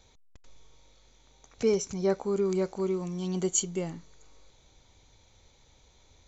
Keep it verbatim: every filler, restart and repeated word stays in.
песня я курю я курю мне не до тебя